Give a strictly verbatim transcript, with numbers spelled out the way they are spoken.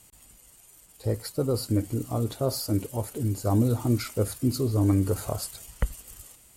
Texte des Mittelalters sind oft in Sammelhandschriften zusammengefasst.